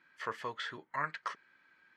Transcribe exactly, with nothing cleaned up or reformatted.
for folks who aren't cl-